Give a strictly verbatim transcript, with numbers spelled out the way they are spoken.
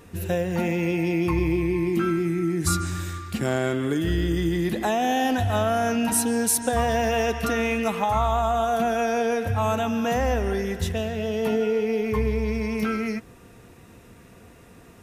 face can lead an unsuspecting heart on a merry chase.